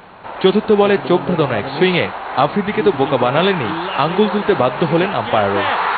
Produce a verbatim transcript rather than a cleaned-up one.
চতুর্থ বলে চোখ ধাঁধানো এক সুইংয়ে আফ্রিদিকে তো বোকা বানালেনই, আঙ্গুল তুলতে বাধ্য হলেন আম্পায়ারও।